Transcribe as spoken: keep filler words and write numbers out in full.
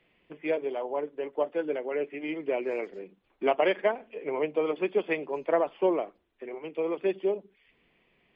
de la, del cuartel de la Guardia Civil de Aldea del Rey. La pareja, en el momento de los hechos, se encontraba sola en el momento de los hechos